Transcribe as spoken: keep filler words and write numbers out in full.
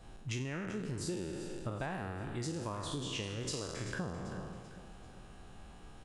Generically considered, a battery is a device which generates electric current.